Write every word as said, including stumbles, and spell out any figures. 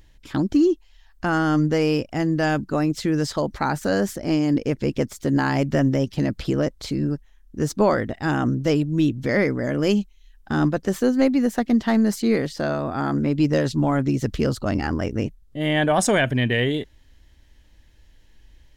county. Um, they end up going through this whole process, and if it gets denied, then they can appeal it to this board. Um, they meet very rarely, um, but this is maybe the second time this year, so um, maybe there's more of these appeals going on lately. And also happening today,